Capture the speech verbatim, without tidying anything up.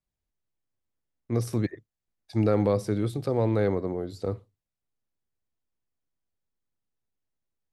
Nasıl bir eğitimden bahsediyorsun? Tam anlayamadım o yüzden.